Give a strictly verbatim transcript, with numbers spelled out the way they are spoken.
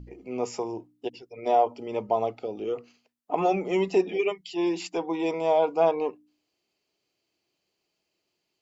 Nasıl yaşadım, ne yaptım yine bana kalıyor. Ama um- ümit ediyorum ki işte bu yeni yerde hani